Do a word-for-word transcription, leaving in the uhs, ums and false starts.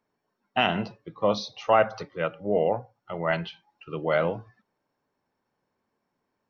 And because the tribe declared war, I went to the well.